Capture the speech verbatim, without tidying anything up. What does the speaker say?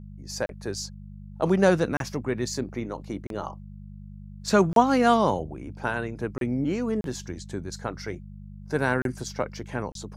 sectors, and we know that National Grid is simply not keeping up. So why are we planning to bring new industries to this country that our infrastructure cannot support?